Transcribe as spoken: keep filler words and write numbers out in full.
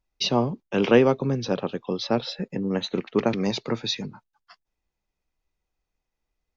Amb això, el rei va començar a recolzar-se en una estructura més professional.